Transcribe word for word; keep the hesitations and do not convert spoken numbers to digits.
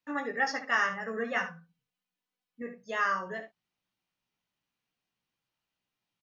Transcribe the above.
ถ้ามาหยุดราชการนะรู้หรือยังหยุดยาวด้วย